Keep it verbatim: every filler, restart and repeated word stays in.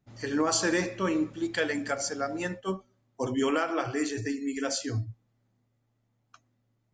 El no hacer esto implica el encarcelamiento por violar las leyes de inmigración.